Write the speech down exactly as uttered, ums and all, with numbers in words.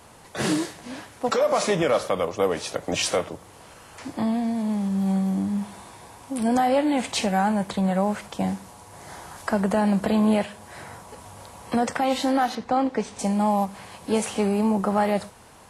Когда последний раз тогда уж, давайте так, на чистоту? Ну, наверное, вчера на тренировке. Когда, например, ну, это, конечно, наши тонкости, но если ему говорят,